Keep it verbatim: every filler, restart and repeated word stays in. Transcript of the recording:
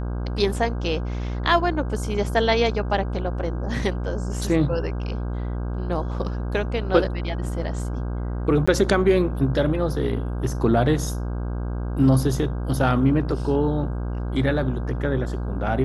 piensan que, ah, bueno, pues si ya está la I A, yo para qué lo aprenda. Entonces es Sí. como de que no, creo que no Pues, debería de ser así. por ejemplo, ese cambio en, en términos de escolares, no sé si, o sea, a mí me tocó ir a la biblioteca de la secundaria